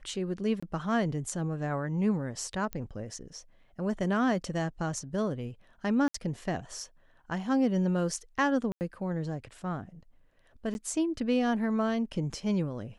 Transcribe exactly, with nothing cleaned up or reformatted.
she would leave it behind in some of our numerous stopping places, and with an eye to that possibility, I must confess, I hung it in the most out-of-the-way corners I could find. But it seemed to be on her mind continually,